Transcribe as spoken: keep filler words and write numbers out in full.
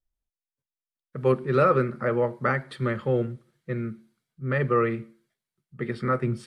About eleven I walked back to my home in Maybury because nothing